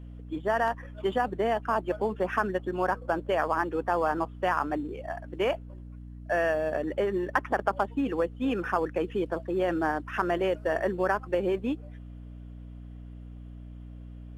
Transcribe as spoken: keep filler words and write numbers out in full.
التجاره ديجا بدا قاعد يقوم في حمله المراقبه نتاعو، عنده توا نص ساعه من اللي بدا. آه الاكثر تفاصيل وسيم حول كيفيه القيام بحملات المراقبه هذه.